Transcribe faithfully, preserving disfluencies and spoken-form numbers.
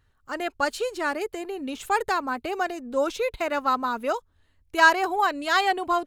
અને પછી જ્યારે તેની નિષ્ફળતા માટે મને દોષી ઠેરવવામાં આવ્યો ત્યારે હું અન્યાય અનુભવતો હતો.